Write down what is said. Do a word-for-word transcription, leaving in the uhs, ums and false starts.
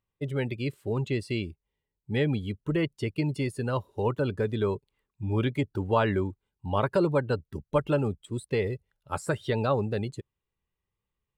మేనేజ్మెంట్కి ఫోన్ చేసి, మేం ఇప్పుడే చెక్ ఇన్ చేసిన హోటల్ గదిలో మురికి తువ్వాళ్లు, మరకలు పడ్డ దుప్పట్లను చూస్తే అసహ్యంగా ఉందని చెప్పాను.